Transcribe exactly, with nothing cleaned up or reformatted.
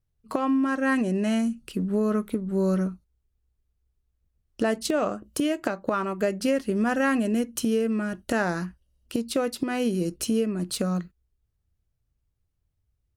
kom ma rangine kiburu kiburu. Laco tye ka kwano gajeti ma rangine tye matar ki coc ma iye tye macol.